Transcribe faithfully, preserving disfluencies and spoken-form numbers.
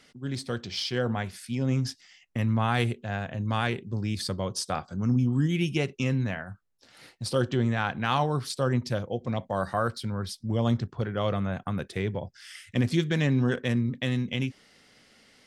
really start to share my feelings and my uh, and my beliefs about stuff. And when we really get in there and start doing that, now we're starting to open up our hearts and we're willing to put it out on the on the table. And if you've been in in in any